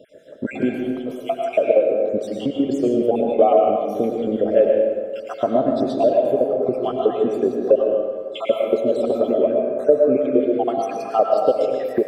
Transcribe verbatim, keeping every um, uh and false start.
Breathe, continue to see that rather than thinking in your head, I'm not just let it feel like my brain is this, but I just mess up anyway. Probably the mindset, how to stop